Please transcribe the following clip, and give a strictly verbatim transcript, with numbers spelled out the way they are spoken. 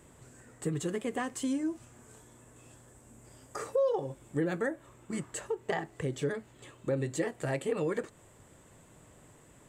Did Matilda get that to you? Cool! Remember, we took that picture when Magenta came over to